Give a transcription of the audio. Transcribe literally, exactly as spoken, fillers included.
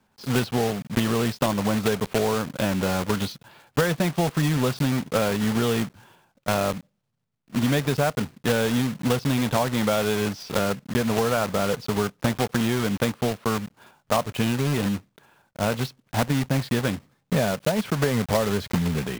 this will be released on the Wednesday before, and uh, we're just very thankful for you listening. Uh, you really, uh, you make this happen. Uh, you listening and talking about it is uh, getting the word out about it. So we're thankful for you and thankful for the opportunity, and uh, just happy Thanksgiving. Yeah, thanks for being a part of this community.